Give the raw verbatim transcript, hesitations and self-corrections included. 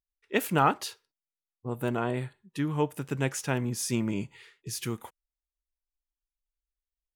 If not, well, then I do hope that the next time you see me is to acquire